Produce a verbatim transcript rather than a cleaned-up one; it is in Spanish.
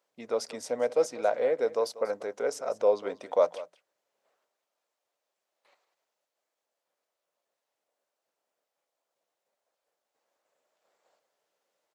y dos punto quince metros, y la E de dos punto cuarenta y tres a dos punto veinticuatro.